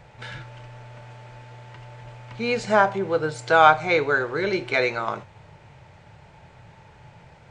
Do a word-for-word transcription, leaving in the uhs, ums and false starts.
He's happy with his dog. Hey, we're really getting on.